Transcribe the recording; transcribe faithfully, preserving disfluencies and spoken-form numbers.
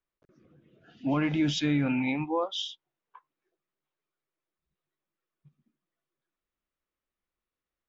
What did you say your name was?